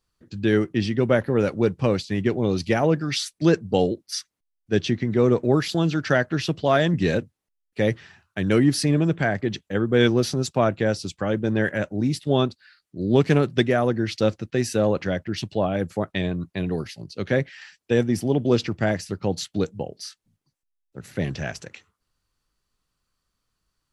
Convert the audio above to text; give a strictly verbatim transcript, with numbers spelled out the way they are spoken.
to do is you go back over that wood post and you get one of those Gallagher split bolts that you can go to Orscheln's or Tractor Supply and get. Okay. I know you've seen them in the package. Everybody that listens to this podcast has probably been there at least once looking at the Gallagher stuff that they sell at Tractor Supply and, and, and at Orscheln's. Okay. They have these little blister packs. They're called split bolts. They're fantastic.